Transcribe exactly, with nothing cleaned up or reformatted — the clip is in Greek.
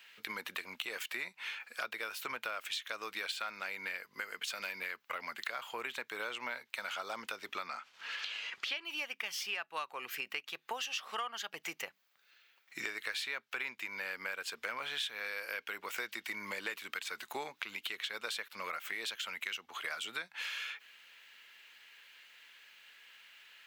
ότι με την τεχνική αυτή αντικαταστούμε τα φυσικά δόντια σαν να είναι, σαν να είναι πραγματικά, χωρίς να επηρεάζουμε και να χαλάμε τα διπλανά. Ποια είναι η διαδικασία που ακολουθείτε και πόσος χρόνος απαιτείται? Η διαδικασία πριν την μέρα της επέμβασης ε, προϋποθέτει την μελέτη του περιστατικού, κλινική εξέταση, ακτινογραφίες, αξονικές όπου χρειάζονται.